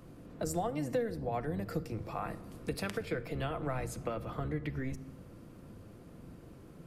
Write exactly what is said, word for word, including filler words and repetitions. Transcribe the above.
As long as there is water in a cooking pot, the temperature cannot rise above one hundred degrees.